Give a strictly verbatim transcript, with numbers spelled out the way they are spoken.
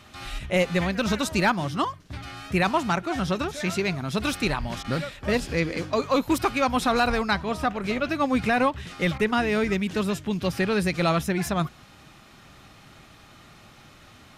Eh, de momento nosotros tiramos, ¿no? ¿Tiramos, Marcos, nosotros? Sí, sí, venga, nosotros tiramos. ¿Ves? Eh, hoy, hoy justo aquí vamos a hablar de una cosa, porque yo no tengo muy claro el tema de hoy de Mitos dos punto cero desde que lo habéis avanzado.